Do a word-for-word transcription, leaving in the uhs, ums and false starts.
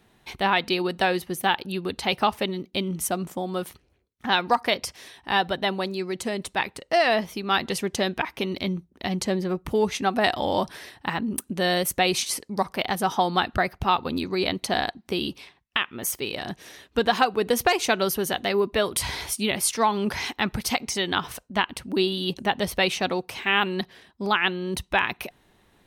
The idea with those was that you would take off in in some form of uh, rocket, uh, but then when you returned back to Earth, you might just return back in, in, in terms of a portion of it, or um, the space rocket as a whole might break apart when you re-enter the atmosphere. But the hope with the space shuttles was that they were built, you know, strong and protected enough that we that the space shuttle can land back